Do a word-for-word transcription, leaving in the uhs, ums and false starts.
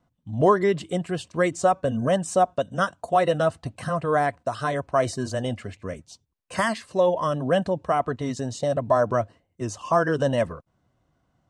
Mortgage interest rates up and rents up, but not quite enough to counteract the higher prices and interest rates. Cash flow on rental properties in Santa Barbara is harder than ever.